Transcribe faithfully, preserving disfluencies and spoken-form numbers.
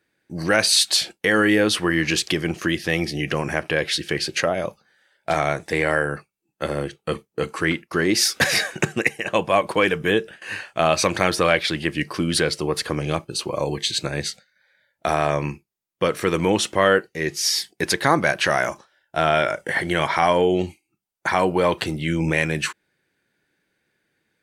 rest areas where you're just given free things and you don't have to actually face a trial. Uh, they are uh, a, a great grace. They help out quite a bit. Uh, sometimes they'll actually give you clues as to what's coming up as well, which is nice. Um, but for the most part, it's it's a combat trial. Uh, you know, how how well can you manage